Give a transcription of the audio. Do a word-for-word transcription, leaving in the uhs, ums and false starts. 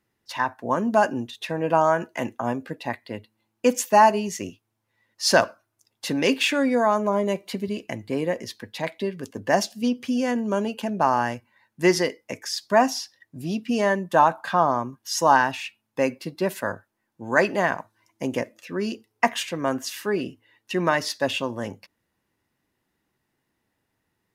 Tap one button to turn it on, and I'm protected. It's that easy. So, to make sure your online activity and data is protected with the best V P N money can buy, visit expressvpn.com slash beg to differ right now and get three extra months free through my special link.